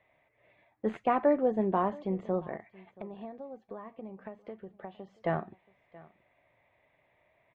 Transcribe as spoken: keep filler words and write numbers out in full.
The scabbard was embossed in silver, and the handle was black and encrusted with precious stones.